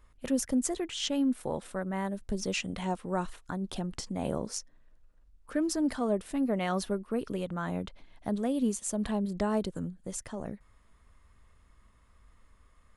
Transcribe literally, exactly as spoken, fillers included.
It was considered shameful for a man of position to have rough, unkempt nails. Crimson-colored fingernails were greatly admired, and ladies sometimes dyed them this color.